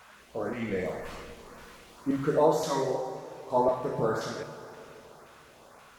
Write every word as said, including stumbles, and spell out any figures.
or an email. You could also call up the person